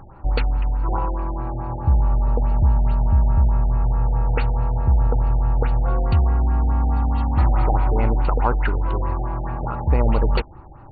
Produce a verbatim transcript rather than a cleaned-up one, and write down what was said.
God damn, it's the Archer again. Not Sam with a